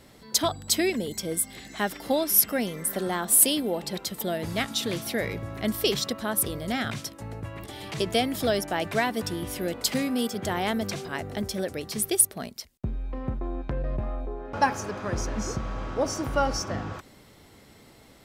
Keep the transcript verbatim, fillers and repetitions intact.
Top two metres have coarse screens that allow seawater to flow naturally through and fish to pass in and out. It then flows by gravity through a two metre diameter pipe until it reaches this point. Back to the process. What's the first step?